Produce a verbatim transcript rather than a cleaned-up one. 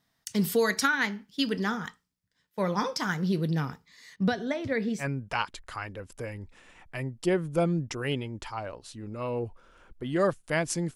And for a time, he would not. For a long time, he would not. But later, he... And that kind of thing. And give them draining tiles, you know. But you're fancying